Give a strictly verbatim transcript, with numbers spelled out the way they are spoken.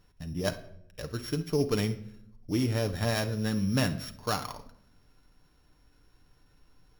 and yet, ever since opening, we have had an immense crowd.